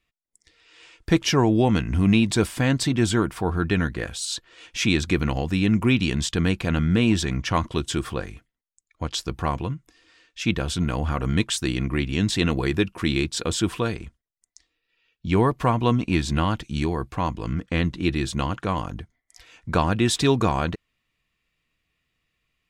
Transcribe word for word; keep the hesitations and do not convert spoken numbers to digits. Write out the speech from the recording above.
Picture a woman who needs a fancy dessert for her dinner guests. She is given all the ingredients to make an amazing chocolate soufflé. What's the problem? She doesn't know how to mix the ingredients in a way that creates a soufflé. Your problem is not your problem, and it is not God. God is still God,